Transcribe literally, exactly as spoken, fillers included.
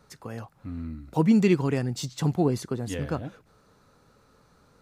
거예요. 음. 법인들이 거래하는 지지 점포가 있을 거지 않습니까? 예.